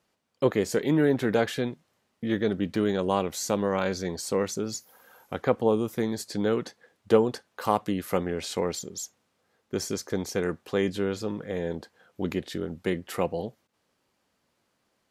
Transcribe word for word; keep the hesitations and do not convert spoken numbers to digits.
Okay, so in your introduction, you're going to be doing a lot of summarizing sources. A couple other things to note: don't copy from your sources. This is considered plagiarism and will get you in big trouble.